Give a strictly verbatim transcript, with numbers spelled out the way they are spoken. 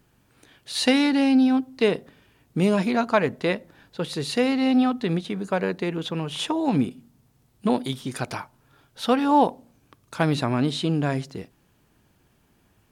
聖霊によって目が開かれて、そして聖霊によって導かれているその正味の生き方、それを神様に信頼して